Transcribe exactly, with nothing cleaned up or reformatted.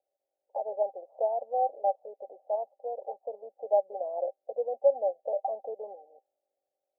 ad esempio il server, la suite di software o servizi da abbinare ed eventualmente anche i domini.